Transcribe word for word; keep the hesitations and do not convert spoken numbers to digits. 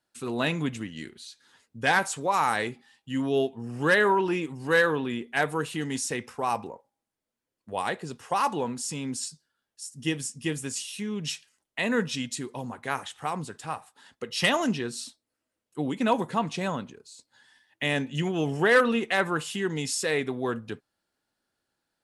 for the language we use. That's why you will rarely, rarely ever hear me say problem. Why? Because a problem seems gives gives this huge energy to, oh my gosh, problems are tough. But challenges, oh, we can overcome challenges. And you will rarely ever hear me say the word